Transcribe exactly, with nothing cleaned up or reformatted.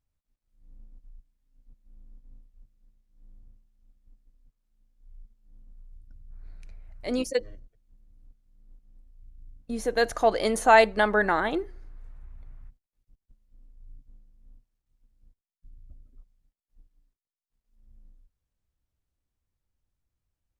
And you said you said that's called Inside Number Nine?